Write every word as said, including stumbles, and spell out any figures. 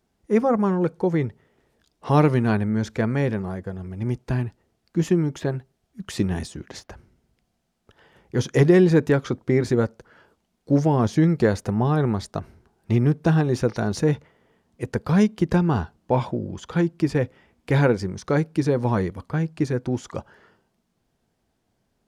Ei varmaan ole kovin harvinainen myöskään meidän aikanamme, nimittäin kysymyksen yksinäisyydestä. Jos edelliset jaksot piirsivät kuvaa synkeästä maailmasta, niin nyt tähän lisätään se, että kaikki tämä pahuus, kaikki se kärsimys, kaikki se vaiva, kaikki se tuska